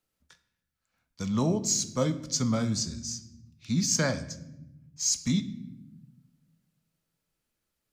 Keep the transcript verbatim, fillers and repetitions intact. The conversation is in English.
The Lord spoke to Moses. He said, Speak